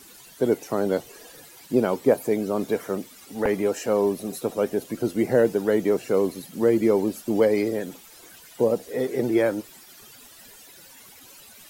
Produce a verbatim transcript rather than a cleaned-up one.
bit of trying to, you know, get things on different radio shows and stuff like this, because we heard the radio shows, radio was the way in. But in the end,